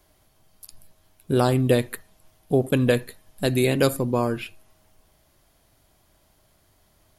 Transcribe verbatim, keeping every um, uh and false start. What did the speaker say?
Line deck, open deck, at the end of a barge.